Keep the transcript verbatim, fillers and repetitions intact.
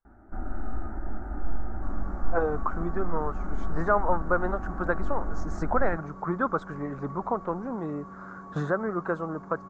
Euh, Cluedo, non. je- je- déjà, en- bah, maintenant que tu me poses la question, c'est c'est quoi les règles du Cluedo? Parce que je l'ai je l'ai beaucoup entendu, mais j'ai jamais eu l'occasion de le pratiquer.